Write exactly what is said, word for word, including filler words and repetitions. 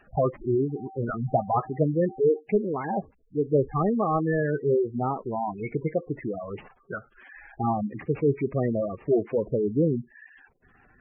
park is, and that box that comes in, it can last. The, the time on there is not long. It can take up to two hours. Yeah. Um, especially if you're playing a full four-player game.